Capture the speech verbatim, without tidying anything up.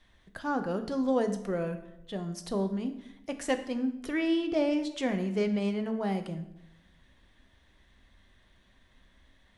Chicago to Lloydsboro, Jones told me, excepting three days' journey they made in a wagon.